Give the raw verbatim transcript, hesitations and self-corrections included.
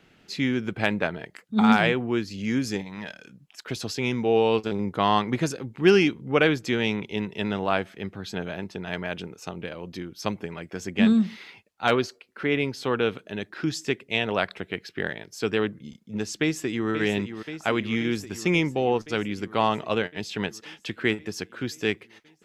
to the pandemic, mm-hmm. I was using crystal singing bowls and gong, because really what I was doing in, in a live in-person event, and I imagine that someday I will do something like this again, mm. I was creating sort of an acoustic and electric experience. So there would be, in the space that you were in, I would use the singing bowls, I would use the gong, other instruments to create this acoustic